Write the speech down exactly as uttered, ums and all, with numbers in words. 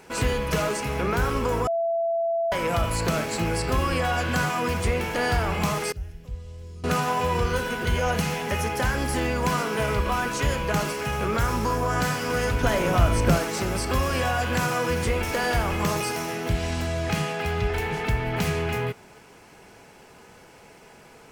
Hopscotch in the schoolyard, now we drink them hot. No, look at the yard, it's a ten to one, they're a bunch of dogs. Remember when we play hopscotch in the schoolyard, now we drink them hot.